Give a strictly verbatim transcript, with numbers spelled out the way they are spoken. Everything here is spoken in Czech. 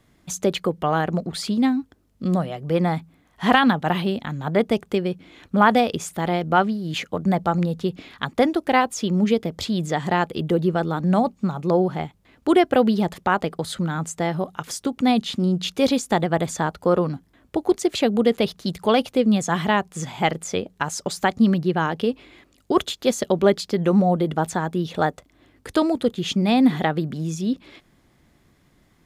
Městečko Palermo usíná? No jak by ne. Hra na vrahy a na detektivy, mladé i staré, baví již od nepaměti a tentokrát si můžete přijít zahrát i do divadla Not na dlouhé. Bude probíhat v pátek osmnáctého a vstupné ční čtyři sta devadesát korun. Pokud si však budete chtít kolektivně zahrát s herci a s ostatními diváky, určitě se oblečte do módy dvacátých let. K tomu totiž nejen hra vybízí,